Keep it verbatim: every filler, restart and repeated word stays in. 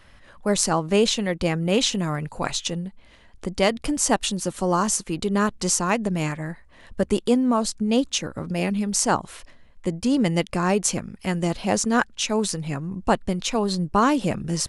Where salvation or damnation are in question, the dead conceptions of philosophy do not decide the matter, but the inmost nature of man himself, the demon that guides him and that has not chosen him, but been chosen by him as